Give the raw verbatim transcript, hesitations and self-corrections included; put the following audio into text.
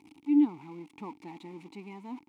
You know how we've talked that over together.